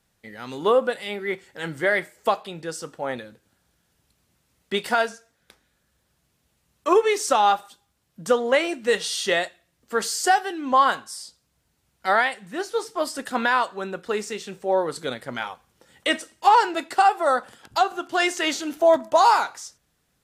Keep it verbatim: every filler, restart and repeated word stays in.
I'm a little bit angry, and I'm very fucking disappointed. Because Ubisoft delayed this shit for seven months. Alright? This was supposed to come out when the PlayStation four was going to come out. It's on the cover of the PlayStation four box.